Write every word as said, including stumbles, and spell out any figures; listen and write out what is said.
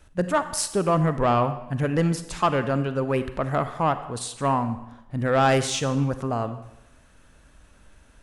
The drops stood on her brow, and her limbs tottered under the weight, but her heart was strong, and her eyes shone with love.